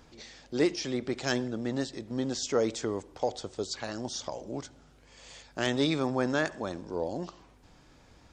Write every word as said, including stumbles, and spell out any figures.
literally became the administrator of Potiphar's household. And even when that went wrong,